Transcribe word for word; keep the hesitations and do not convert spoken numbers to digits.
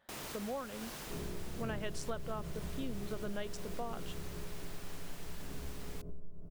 the morning, when I had slept off the fumes of the night's debauch.